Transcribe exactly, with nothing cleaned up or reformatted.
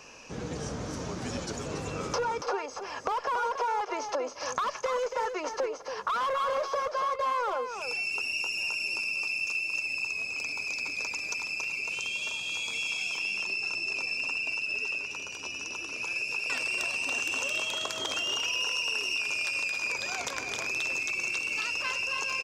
Četvis, bakalaukā vistus, aktivista vistus, ārāri sadanos!